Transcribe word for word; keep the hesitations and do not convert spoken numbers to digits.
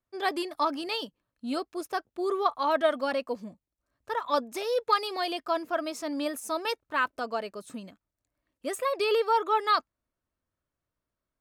पन्ध्र दिनअघि नै यो पुस्तक पूर्व अर्डर गरेको हुँ तर अझै पनि मैले कन्फर्मेसन मेल समेत प्राप्त गरेको छुइनँ। यसलाई डेलिभर गर्न